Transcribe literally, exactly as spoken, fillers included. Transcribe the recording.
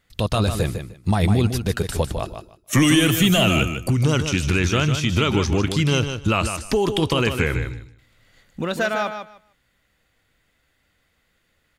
Total F M, mai mult decât fotbal. Fluier final cu Narcis Drejan și Dragoș Borchină la Sport Total F M. Bună seara!